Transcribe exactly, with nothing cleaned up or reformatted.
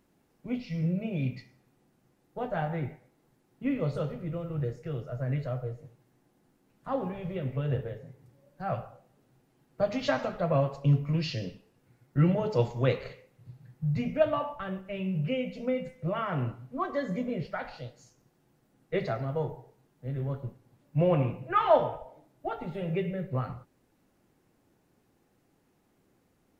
which you need. What are they? You yourself, if you don't know the skills as an H R person, how will you even employ the person? How? Patricia talked about inclusion, remote of work. Develop an engagement plan, not just giving instructions. H R, my boy, maybe working morning. No! What is your engagement plan?